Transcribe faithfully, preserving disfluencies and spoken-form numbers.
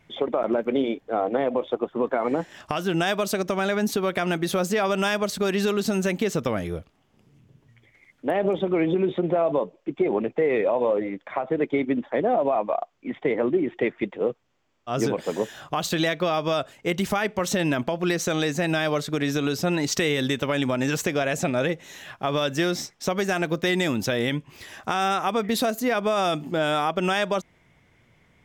श्रोताहरूलाई पनि नयाँ वर्षको शुभकामना। हजुर, नयाँ वर्षको तपाईँलाई पनि शुभकामना विश्वासजी। अब नयाँ वर्षको रिजोल्युसन चाहिँ के छ तपाईँको? नयाँ वर्षको रिजोल्युसन चाहिँ अब के भन्ने त्यही अब खासै त केही पनि छैन। अब अब स्टे हेल्दी स्टे फिट हो। हजुर, अस्ट्रेलियाको अब एटी फाइभ पर्सेन्ट पपुलेसनले चाहिँ नयाँ वर्षको रिजोल्युसन स्टे हेल्दी तपाईँले भने जस्तै गरेका छन् अरे। अब जे सबैजनाको त्यही नै हुन्छ एम। अब विश्वासजी अब अब नयाँ वर्ष